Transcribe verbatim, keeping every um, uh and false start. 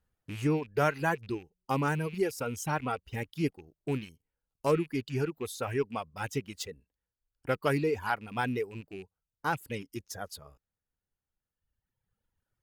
यो डरलाग्दो, अमानवीय संसारमा फ्याँकिएको उनी अरू केटीहरूको सहयोगमा बाँचेकी छिन् र कहिल्यै हार नमान्ने उनको आफ्नै इच्छा छ।